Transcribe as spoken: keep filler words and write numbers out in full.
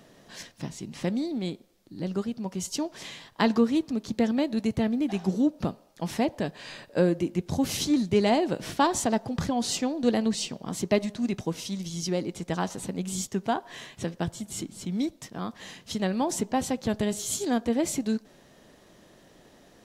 Enfin, c'est une famille, mais l'algorithme en question, algorithme qui permet de déterminer des groupes, en fait, euh, des, des profils d'élèves face à la compréhension de la notion. Hein. C'est pas du tout des profils visuels, et cetera. Ça, ça n'existe pas. Ça fait partie de ces, ces mythes. Hein. Finalement, c'est pas ça qui intéresse ici. L'intérêt, c'est de